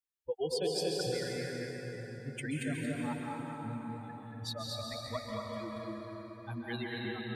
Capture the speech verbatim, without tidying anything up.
but also so clear. The dreams are hard, and so I think what you do, I'm really, really